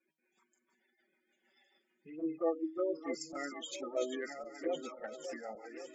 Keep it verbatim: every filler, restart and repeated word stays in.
И когда ты станешь человеком, я бы хотела